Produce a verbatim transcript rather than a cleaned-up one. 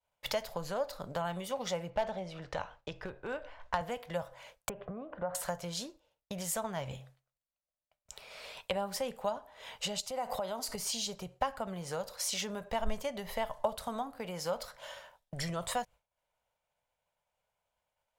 peut-être aux autres dans la mesure où j'avais pas de résultats et que eux, avec leur technique, leur stratégie, ils en avaient. Et bien vous savez quoi ? J'ai acheté la croyance que si j'étais pas comme les autres, si je me permettais de faire autrement que les autres, d'une autre façon,